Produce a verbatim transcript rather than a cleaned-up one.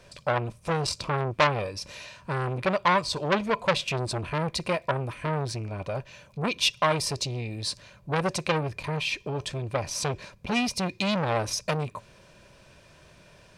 on first-time buyers. Um, we're going to answer all of your questions on how to get on the housing ladder, which I S A to use, whether to go with cash or to invest. So please do email us any questions.